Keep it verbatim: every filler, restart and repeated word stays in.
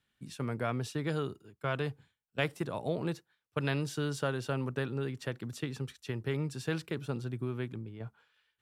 som man gør med sikkerhed, gør det rigtigt og ordentligt. På den anden side, så er det så en model ned i ChatGPT, som skal tjene penge til selskabet, sådan, så de kan udvikle mere.